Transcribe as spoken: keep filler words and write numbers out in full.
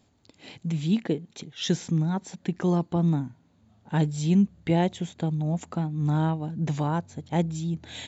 Двигатель шестнадцать клапана. один пять установка Нава двадцать один.